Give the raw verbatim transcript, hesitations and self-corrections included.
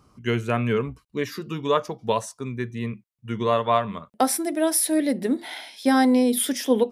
gözlemliyorum ve şu duygular çok baskın dediğin duygular var mı? Aslında biraz söyledim. Yani suçluluk